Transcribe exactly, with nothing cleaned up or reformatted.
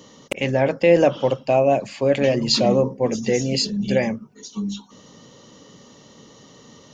El arte de la portada fue realizado por Dennis Drew.